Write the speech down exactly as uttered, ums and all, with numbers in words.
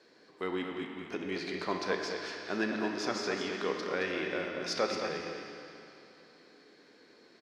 where we, we, we put the music in context. And then on the Saturday, you've got a, uh, a study day.